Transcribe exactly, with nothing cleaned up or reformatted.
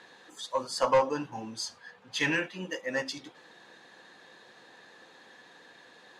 Of the suburban homes, generating the energy to